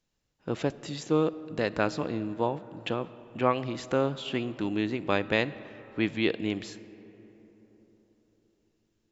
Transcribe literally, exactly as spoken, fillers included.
A festival that does not involve drunk hipsters swinging to music by bands with weird names.